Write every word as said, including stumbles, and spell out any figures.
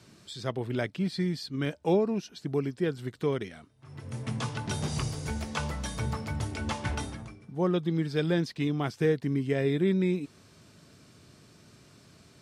στις αποφυλακίσεις με όρους στην πολιτεία της Βικτόρια. Βόλοντιμιρ Ζελένσκι, είμαστε έτοιμοι για ειρήνη.